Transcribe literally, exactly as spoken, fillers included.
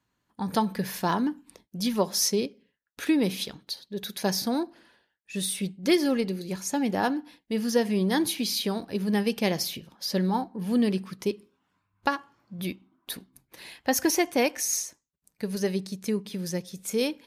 en tant que femme, divorcée, plus méfiante. De toute façon, je suis désolée de vous dire ça, mesdames, mais vous avez une intuition et vous n'avez qu'à la suivre. Seulement, vous ne l'écoutez pas du tout. Parce que cet ex que vous avez quitté ou qui vous a quitté,